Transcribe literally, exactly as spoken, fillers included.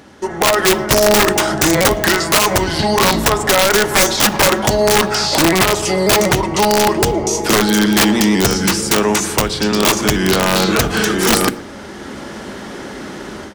Numa crise da bujura, faz cara e faz parkour. Kuna suam bordur. Trage linia, disseram facem la teiare.